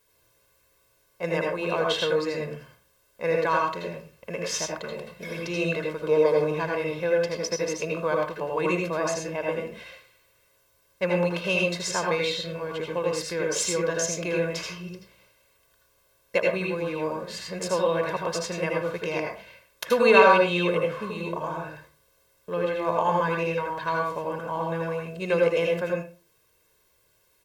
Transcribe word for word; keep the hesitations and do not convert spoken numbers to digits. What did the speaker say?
and that we are chosen and adopted and accepted and redeemed and forgiven, and we have an inheritance that is incorruptible, waiting for us in heaven. And when we came to salvation, Lord, your Holy Spirit sealed us and guaranteed that we were yours. And so, Lord, help us to never forget who we are in you and who you are. Lord, you are almighty and all-powerful and all-knowing. You know the end from